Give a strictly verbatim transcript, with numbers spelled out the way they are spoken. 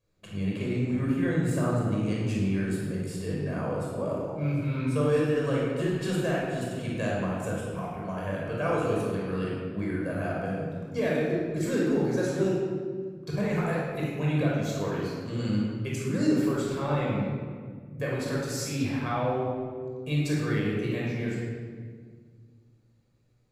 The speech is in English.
communicating. We were hearing the sounds of the engineers mixed in now as well. Mm-hmm. So it, it like just, just that, just to keep that in mind, because that just popped in my head. But that was always something really weird that happened. Yeah, it, it's really cool because that's really, depending on how, if, when you got these stories, mm-hmm. it's really the first time that we start to see how integrated the engineers